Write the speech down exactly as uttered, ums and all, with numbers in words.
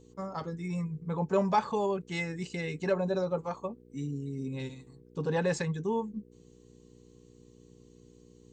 aprendí, me compré un bajo porque dije, quiero aprender a tocar bajo, y eh, tutoriales en YouTube.